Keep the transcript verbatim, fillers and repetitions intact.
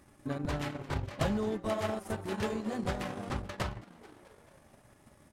na na, ano ba sa tuloy na na?